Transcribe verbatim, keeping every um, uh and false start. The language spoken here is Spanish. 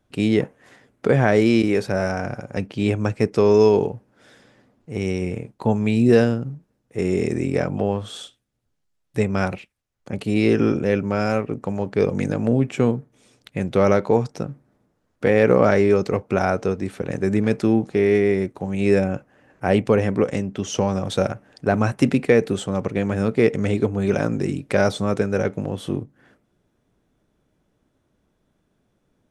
Barranquilla. Pues ahí, o sea, aquí es más que todo eh, comida, eh, digamos, de mar. Aquí el, el mar como que domina mucho en toda la costa, pero hay otros platos diferentes. Dime tú qué comida hay, por ejemplo, en tu zona, o sea, la más típica de tu zona, porque me imagino que México es muy grande y cada zona tendrá como su...